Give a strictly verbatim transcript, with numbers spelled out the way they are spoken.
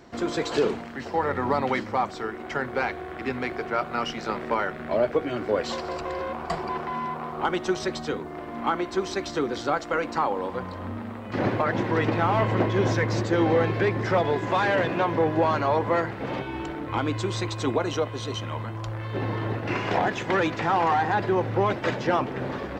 two six two. Reported a runaway prop, sir. He turned back. He didn't make the drop. Now she's on fire. All right, put me on voice. Army two six two. Army two six two. This is Archbury Tower, over. Archbury Tower from two six two. We're in big trouble. Fire in number one, over. Army two six two. What is your position, over? Archbury Tower. I had to abort the jump.